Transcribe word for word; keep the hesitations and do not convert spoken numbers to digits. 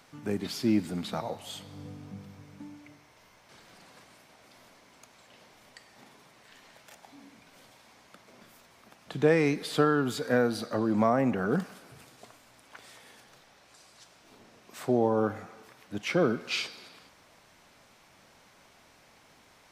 they deceive themselves. Today serves as a reminder for the church